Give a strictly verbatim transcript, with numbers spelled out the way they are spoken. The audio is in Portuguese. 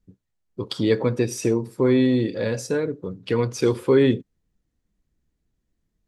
O que aconteceu foi. É sério, pô. O que aconteceu foi.